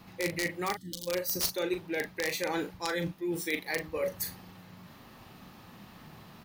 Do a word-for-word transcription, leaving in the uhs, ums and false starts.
It did not lower systolic blood pressure or improve weight at birth.